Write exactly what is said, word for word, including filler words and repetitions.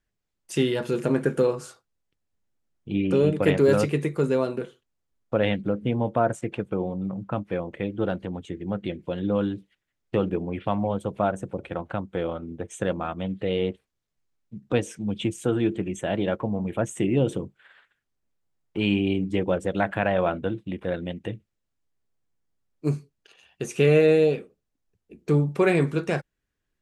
Sí, absolutamente todos. Todo Y, y el por que tuve ejemplo, chiquiticos de Bundle. por ejemplo, Timo Parce, que fue un, un campeón que durante muchísimo tiempo en LOL se volvió muy famoso, Parce, porque era un campeón de extremadamente, pues, muy chistoso de utilizar y era como muy fastidioso. Y llegó a ser la cara de Bundle, literalmente. Mm. Es que tú, por ejemplo, te